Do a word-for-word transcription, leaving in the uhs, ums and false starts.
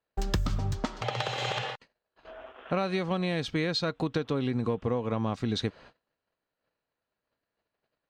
Ραδιοφωνία ες μπι ες, ακούτε το ελληνικό πρόγραμμα, φίλες και